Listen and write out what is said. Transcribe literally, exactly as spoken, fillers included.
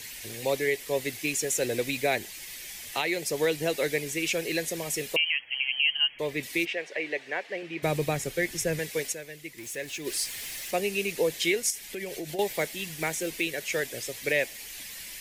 ng moderate COVID cases sa lalawigan. Ayon sa World Health Organization, ilan sa mga sintomas COVID patients ay lagnat na hindi bababa sa thirty-seven point seven degrees Celsius, panginginig o chills, tuyong ubo, fatigue, muscle pain at shortness of breath.